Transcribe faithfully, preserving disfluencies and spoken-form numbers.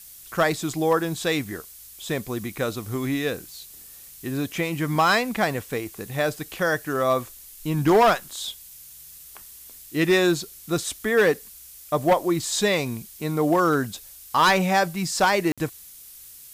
Christ is Lord and Savior simply because of who he is. It is a change of mind kind of faith that has the character of endurance. It is the spirit of what we sing in the words, I have decided to